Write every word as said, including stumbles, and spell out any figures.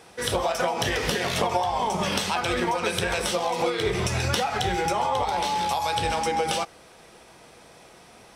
So I don't get killed, come on. I know you understand that song with. Gotta get it on. I'ma get on me, but